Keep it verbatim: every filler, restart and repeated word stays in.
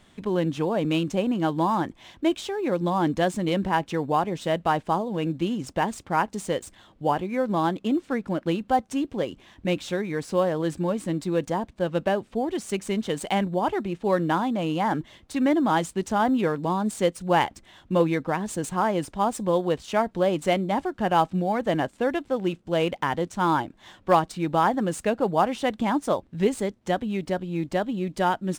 People enjoy maintaining a lawn. Make sure your lawn doesn't impact your watershed by following these best practices. Water your lawn infrequently but deeply. Make sure your soil is moistened to a depth of about four to six inches and water before nine a m to minimize the time your lawn sits wet. Mow your grass as high as possible with sharp blades and never cut off more than a third of the leaf blade at a time. Brought to you by the Muskoka Watershed Council. Visit w w w dot muskoka